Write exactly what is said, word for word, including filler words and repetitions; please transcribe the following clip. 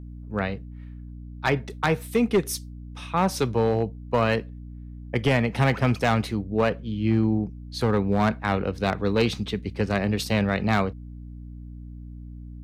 right? I, I think it's possible, but again, it kind of comes down to what you sort of want out of that relationship, because I understand right now